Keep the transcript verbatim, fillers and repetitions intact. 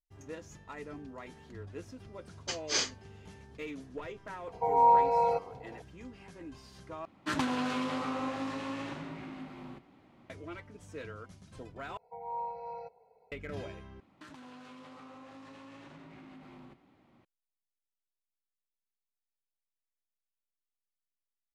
this item right here. This is what's called a wipeout eraser, and if you have any scuff, I want to consider. So Ralph, take it away.